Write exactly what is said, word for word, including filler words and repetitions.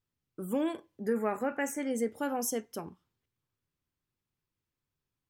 vont devoir repasser les épreuves en septembre.